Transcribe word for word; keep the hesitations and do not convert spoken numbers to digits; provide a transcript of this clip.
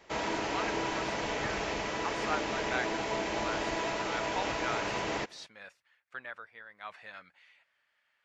outside linebacker for the last. I apologize to Steve Smith for never hearing of him.